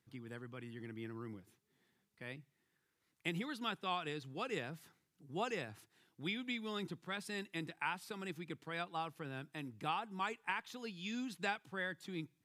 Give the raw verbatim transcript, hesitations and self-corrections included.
with everybody you're going to be in a room with, okay? And here's my thought is, what if, what if we would be willing to press in and to ask somebody if we could pray out loud for them, and God might actually use that prayer to